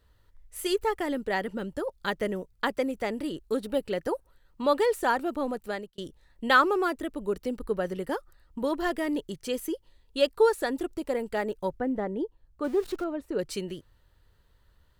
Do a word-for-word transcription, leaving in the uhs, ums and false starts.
శీతాకాలం ప్రారంభంతో, అతను, అతని తండ్రి ఉజ్బెక్లతో, మొఘల్ సార్వభౌమత్వానికి నామమాత్రపు గుర్తింపుకు బదులుగా భూభాగాన్ని ఇచ్చేసి, ఎక్కువ సంతృప్తికరం కాని ఒప్పందాన్ని కుదుర్చుకోవలసి వచ్చింది.